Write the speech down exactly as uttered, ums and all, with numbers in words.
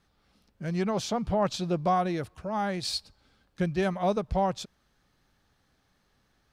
And you know, some parts of the body of Christ condemn other parts